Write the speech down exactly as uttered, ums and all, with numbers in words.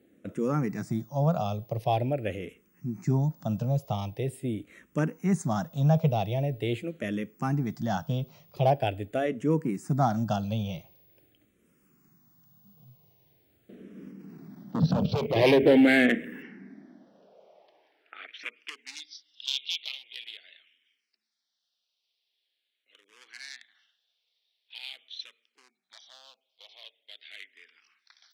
ਚੌਦਾਂ ਵਿੱਚ ਅਸੀਂ ਓਵਰਆਲ ਪਰਫਾਰਮਰ ਰਹੇ ਜੋ ਪੰਦਰਵੇਂ ਸਥਾਨ 'ਤੇ ਸੀ। ਪਰ ਇਸ ਵਾਰ ਇਹਨਾਂ ਖਿਡਾਰੀਆਂ ਨੇ ਦੇਸ਼ ਨੂੰ ਪਹਿਲੇ ਪੰਜ ਵਿੱਚ ਲਿਆ ਕੇ ਖੜਾ ਕਰ ਦਿੱਤਾ ਹੈ, ਜੋ ਕਿ ਸਧਾਰਨ ਗੱਲ ਨਹੀਂ ਹੈ। सबसे पहले तो मैं आप सबके बीच एक ही काम के लिए आया और वो है आप सबको बहुत बहुत बधाई देना।